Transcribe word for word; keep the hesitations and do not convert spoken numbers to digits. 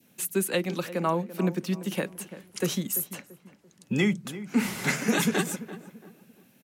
Was das eigentlich genau für eine Bedeutung hat, der Heist. Nichts.